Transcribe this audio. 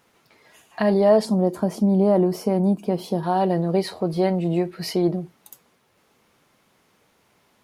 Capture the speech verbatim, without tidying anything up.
Alia semble être assimilée à l'Océanide Qaphira, la nourrice rhodienne du dieu Poséidon.